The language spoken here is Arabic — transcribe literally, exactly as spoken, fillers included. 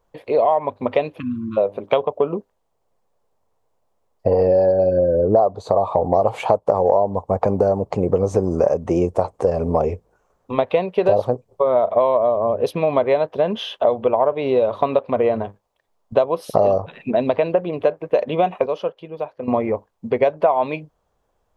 ايه اعمق مكان في ال- في الكوكب كله؟ آه لا بصراحة ما اعرفش حتى هو اعمق مكان ده ممكن يبقى نازل قد ايه تحت المية. مكان كده تعرف اسمه انت؟ اه اه اه اسمه ماريانا ترنش، او بالعربي خندق ماريانا. ده بص ال- اه المكان ده بيمتد تقريبا حداشر كيلو تحت المية، بجد عميق